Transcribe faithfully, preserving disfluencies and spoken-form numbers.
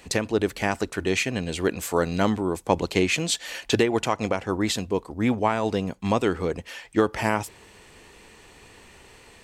contemplative Catholic tradition and has written for a number of publications. Today we're talking about her recent book, Rewilding Motherhood, Your Path